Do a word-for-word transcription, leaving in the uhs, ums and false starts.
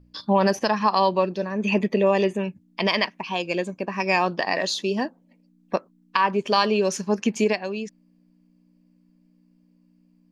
هو انا الصراحه اه برضو انا عندي حته اللي هو لازم انا انا في حاجه لازم كده حاجه اقعد اقرش فيها. فقعد يطلع لي وصفات كتيره قوي.